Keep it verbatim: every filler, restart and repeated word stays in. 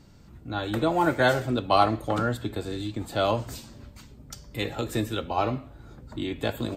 Now you don't want to grab it from the bottom corners because as you can tell, it hooks into the bottom. So you definitely